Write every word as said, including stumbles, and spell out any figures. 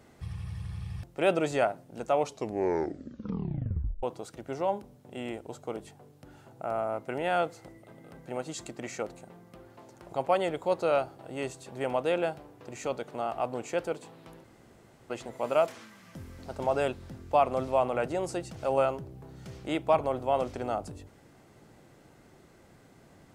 Привет, друзья! Для того, чтобы работу с крепежом и ускорить, применяют пневматические трещотки. У компании Лекота есть две модели трещоток на одну четверть, точный квадрат. Это модель пар ноль два ноль одиннадцать эл эн и пар ноль два ноль тринадцать.